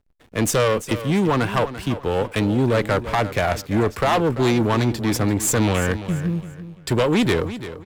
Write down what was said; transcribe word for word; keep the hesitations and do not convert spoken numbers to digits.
And so if you want to help people and you like our podcast, you are probably wanting to do something similar mm-hmm. to what we do.